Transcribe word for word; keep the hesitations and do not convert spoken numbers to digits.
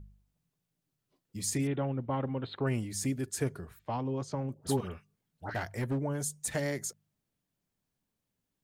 You see it on the bottom of the screen. You see the ticker. Follow us on Twitter. I got everyone's tags